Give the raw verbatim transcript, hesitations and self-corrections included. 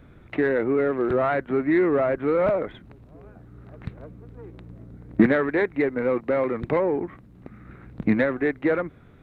Whoever rides with you rides with us. You never did get me those Belden poles. You never did get them.